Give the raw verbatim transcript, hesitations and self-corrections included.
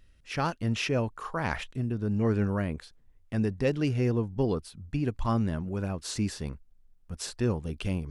Shot and shell crashed into the Northern ranks, and the deadly hail of bullets beat upon them without ceasing. But still they came.